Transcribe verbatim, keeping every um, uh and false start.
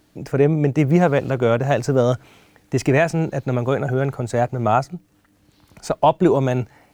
for dem. Men det, vi har valgt at gøre, det har altid været, det skal være sådan, at når man går ind og hører en koncert med Marcel, så oplever man